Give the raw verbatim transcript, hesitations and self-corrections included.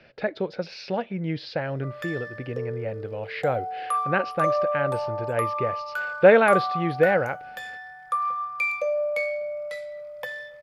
Tech Talks has a slightly new sound and feel at the beginning and the end of our show, and that's thanks to Anderson, today's guests. They allowed us to use their app